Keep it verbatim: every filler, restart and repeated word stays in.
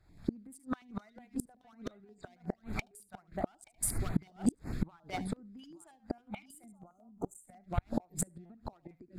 this is my, while writing the point, always write the x point first, x point then the y. So these are the x and y, the set of the given quadratic